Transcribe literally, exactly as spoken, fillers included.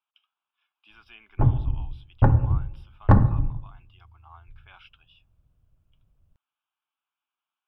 Diese sehen genauso aus wie die normalen Ziffern, haben aber einen diagonalen Querstrich.